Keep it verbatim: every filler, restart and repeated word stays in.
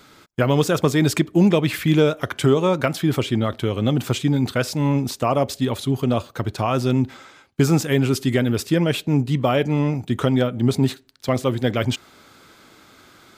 Ja, man muss erstmal sehen, es gibt unglaublich viele Akteure, ganz viele verschiedene Akteure, ne, mit verschiedenen Interessen, Startups, die auf Suche nach Kapital sind, Business Angels, die gerne investieren möchten. Die beiden, die können ja, die müssen nicht zwangsläufig in der gleichen